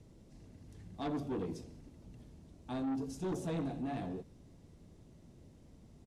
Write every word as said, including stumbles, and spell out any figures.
I was bullied, and still saying that now,